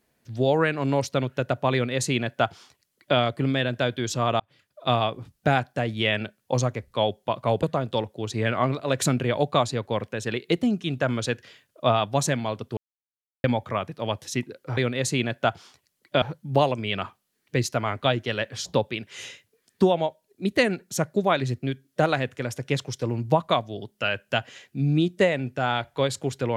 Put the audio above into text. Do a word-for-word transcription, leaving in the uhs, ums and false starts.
Warren on nostanut tätä paljon esiin, että äh, kyllä meidän täytyy saada äh, päättäjien osakekauppa, kaupa jotain tolkkuu siihen Alexandria Ocasio-Cortez, eli etenkin tämmöiset äh, vasemmalta demokraatit ovat sit paljon esiin, että äh, valmiina pistämään kaikelle stopin. Tuomo, miten sä kuvailisit nyt tällä hetkellä sitä keskustelun vakavuutta, että miten tämä keskustelu